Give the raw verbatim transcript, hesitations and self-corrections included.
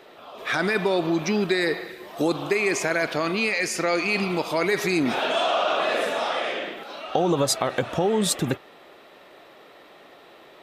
همه با وجود غده سرطانی اسرائیل مخالفیم. All of us are opposed to the